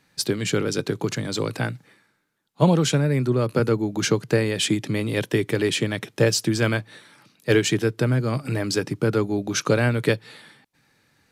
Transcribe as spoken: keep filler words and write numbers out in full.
Műsorvezető Kocsonya Zoltán. Hamarosan elindul a pedagógusok teljesítményértékelésének tesztüzeme, erősítette meg a Nemzeti Pedagógus Kar elnöke.